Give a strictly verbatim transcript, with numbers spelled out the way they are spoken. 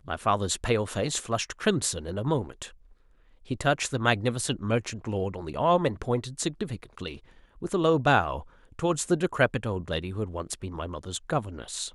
My father's pale face flushed crimson in a moment. He touched the magnificent merchant lord on the arm and pointed significantly, with a low bow, towards the decrepit old lady who had once been my mother's governess.